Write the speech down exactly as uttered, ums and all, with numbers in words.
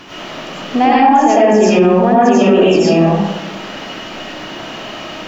nine one seven zero one zero eight zero.